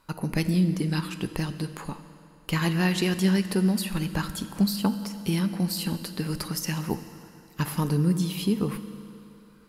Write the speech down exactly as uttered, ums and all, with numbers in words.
accompagner une démarche de perte de poids, car elle va agir directement sur les parties conscientes et inconscientes de votre cerveau, afin de modifier vos